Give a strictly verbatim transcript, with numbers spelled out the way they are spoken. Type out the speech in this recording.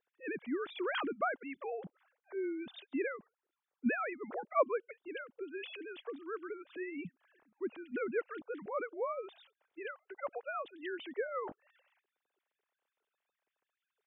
And if you're surrounded by people whose, you know, now even more public, you know, position is from the river to the sea, which is no different than what it was, you know, a couple thousand years ago.